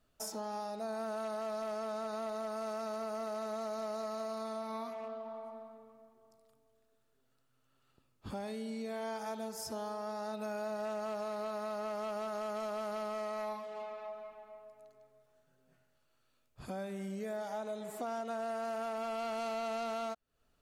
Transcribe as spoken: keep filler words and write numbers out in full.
حي على الصلاة حي على الفلاح